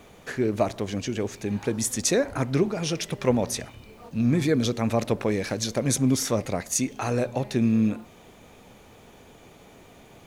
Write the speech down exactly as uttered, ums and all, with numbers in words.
warto wziąć udział w tym plebiscycie, a druga rzecz to promocja. My wiemy, że tam warto pojechać, że tam jest mnóstwo atrakcji, ale o tym